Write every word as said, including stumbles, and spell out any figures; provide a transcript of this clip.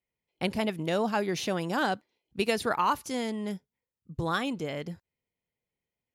and kind of know how you're showing up, because we're often blinded